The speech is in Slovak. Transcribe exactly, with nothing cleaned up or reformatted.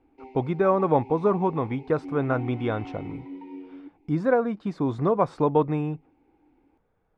po Gideónovom pozoruhodnom víťazstve nad Midiančanmi. Izraeliti sú znova slobodní